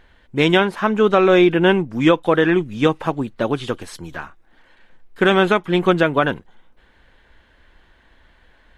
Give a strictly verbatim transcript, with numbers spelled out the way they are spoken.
매년 삼조 달러에 이르는 무역 거래를 위협하고 있다고 지적했습니다. 그러면서 블링컨 장관은